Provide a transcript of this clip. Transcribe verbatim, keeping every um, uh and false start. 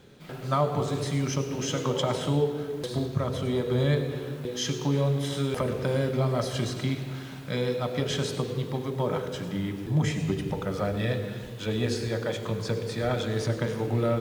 Na opozycji już od dłuższego czasu współpracujemy, szykując ofertę dla nas wszystkich na pierwsze sto dni po wyborach, czyli musi być pokazanie, że jest jakaś koncepcja, że jest jakaś w ogóle